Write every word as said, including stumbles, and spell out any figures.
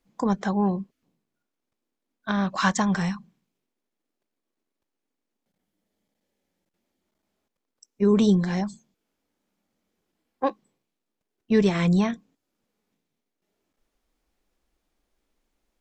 조그맣다고? 아, 과자인가요? 요리인가요? 어? 요리 아니야?